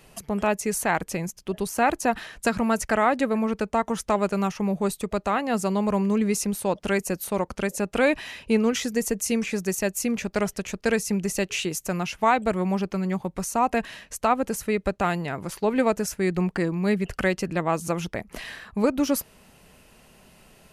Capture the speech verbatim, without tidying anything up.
трансплантації серця Інституту серця. Це Громадське радіо. Ви можете також ставити нашому гостю питання за номером нуль вісімсот тридцять сорок тридцять три і нуль шістдесят сім шістдесят сім чотириста чотири сімдесят шість. Це наш вайбер. Ви можете на нього писати, ставити свої питання, висловлювати свої думки. Ми відкриті для вас завжди. Ви дуже